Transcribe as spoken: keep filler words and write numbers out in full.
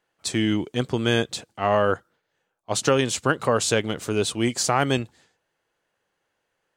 to implement our Australian Sprint Car segment for this week. Simon,